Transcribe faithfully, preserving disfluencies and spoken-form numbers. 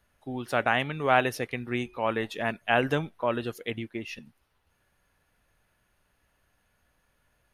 Schools are Diamond Valley Secondary College and Eltham College of Education.